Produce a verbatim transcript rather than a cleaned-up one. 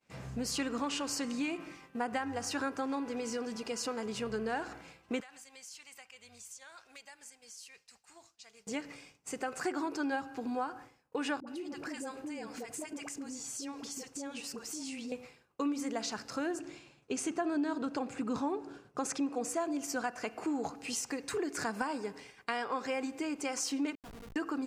Monsieur le Grand Chancelier, Madame la Surintendante des Maisons d'éducation de la Légion d'honneur, Mesdames et Messieurs les académiciens, Mesdames et Messieurs tout court, j'allais dire, c'est un très grand honneur pour moi aujourd'hui de présenter en fait cette exposition qui se tient jusqu'au six juillet au Musée de la Chartreuse. Et c'est un honneur d'autant plus grand qu'en ce qui me concerne, il sera très court, puisque tout le travail a en réalité été assumé par les deux comités